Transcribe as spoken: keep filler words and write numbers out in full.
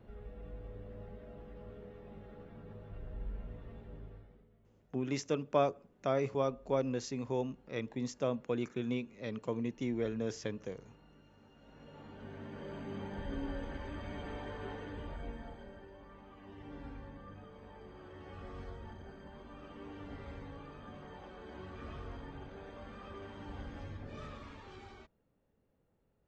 Woolliston Park, Thye Hua Kwan Nursing Home and Queenstown Polyclinic and Community Wellness Centre.